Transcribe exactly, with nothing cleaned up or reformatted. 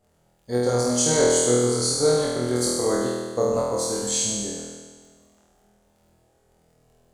Это означает, что это заседание придется проводить по одна последующая неделя.